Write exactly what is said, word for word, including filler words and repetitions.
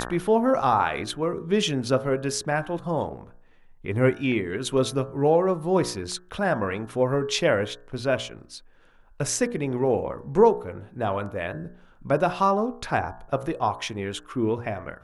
before her eyes were visions of her dismantled home. In her ears was the roar of voices clamoring for her cherished possessions, a sickening roar broken now and then by the hollow tap of the auctioneer's cruel hammer.